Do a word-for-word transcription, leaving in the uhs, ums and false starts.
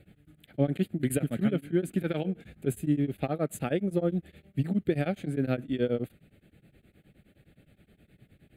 Aber man kriegt ein gesagt, Gefühl dafür. Es geht halt darum, dass die Fahrer zeigen sollen, wie gut beherrschen sie denn halt ihr